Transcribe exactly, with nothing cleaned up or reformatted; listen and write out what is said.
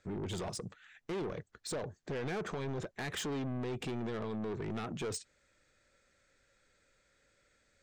which is awesome. Anyway, so they're now toying with actually making their own movie, not just